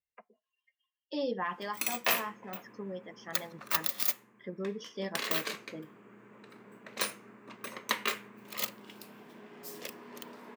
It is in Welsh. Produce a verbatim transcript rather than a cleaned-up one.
Eva adeiladodd glas nos clwyd yn Llanelidan, rhyw ddwy filltir o'r lle cytyn.